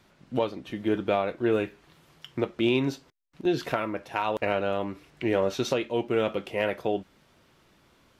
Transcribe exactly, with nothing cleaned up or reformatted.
wasn't too good about it, really. And the beans, this is kind of metallic, and um, you know, it's just like opening up a can of cold.